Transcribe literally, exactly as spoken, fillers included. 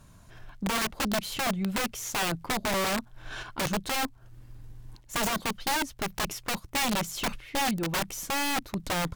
dans la production du vaccin Corona, ajoutant « Ces entreprises peuvent exporter les surplus de vaccins tout en